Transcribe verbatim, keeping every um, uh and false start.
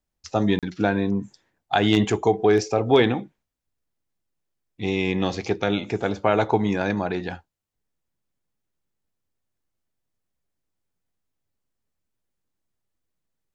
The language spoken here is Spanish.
también el plan en, ahí en Chocó puede estar bueno. Eh, no sé qué tal, qué tal es para la comida de mar ella.